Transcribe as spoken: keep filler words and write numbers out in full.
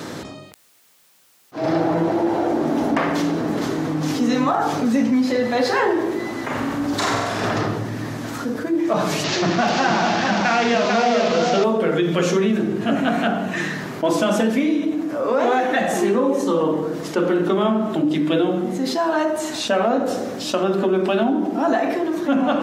Excusez-moi, vous êtes Michel Pachal? Trop cool. Oh putain. Ah, regarde, ça va, t'as levé de Pacholine. On se fait un selfie? Ouais. Ouais, c'est bon ça. Tu t'appelles comment, ton petit prénom? C'est Charlotte. Charlotte? Charlotte comme le prénom? Voilà, comme le prénom.